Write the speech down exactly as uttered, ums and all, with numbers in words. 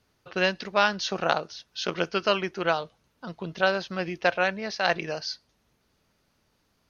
La podem trobar en sorrals, sobretot al litoral, en contrades mediterrànies àrides.